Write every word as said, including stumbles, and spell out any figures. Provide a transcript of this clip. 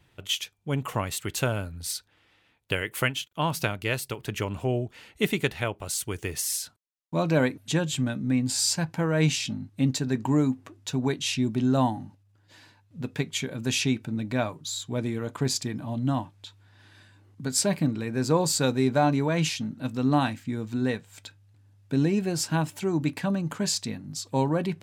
judged when Christ returns. Derek French asked our guest, Doctor John Hall, if he could help us with this. Well, Derek, judgment means separation into the group to which you belong. The picture of the sheep and the goats, whether you're a Christian or not. But secondly, there's also the evaluation of the life you have lived. Believers have, through becoming Christians, already